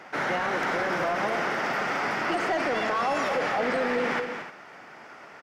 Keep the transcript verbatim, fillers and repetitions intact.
Down is very low. He said their mouths are underneath